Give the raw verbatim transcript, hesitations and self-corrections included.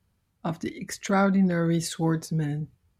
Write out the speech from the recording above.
of the extraordinary swordsman.